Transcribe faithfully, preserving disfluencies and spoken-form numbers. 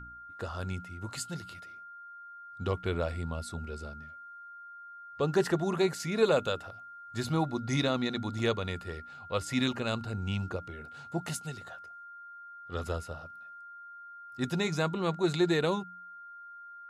کہانی تھی، وہ کس نے لکھی تھی؟ ڈاکٹر راہی معصوم رضا نے۔ پنکج کپور کا ایک سیریل آتا تھا جس میں وہ بدھی رام یعنی بدھیا بنے تھے اور سیریل کا نام تھا نیم کا پیڑ، وہ کس نے لکھا تھا؟ رضا صاحب نے۔ اتنے ایگزامپل میں آپ کو اس لیے دے رہا ہوں